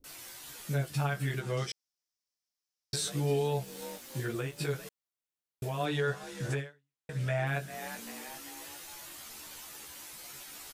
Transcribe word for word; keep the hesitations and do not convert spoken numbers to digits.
have time for your devotion. School, you're late to. While you're there, you get mad.